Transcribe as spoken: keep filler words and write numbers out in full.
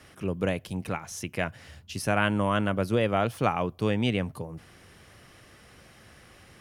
breaking classica. Ci saranno Anna Basueva al flauto e Miriam Conti